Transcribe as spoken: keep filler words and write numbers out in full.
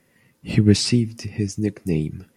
He received his nickname.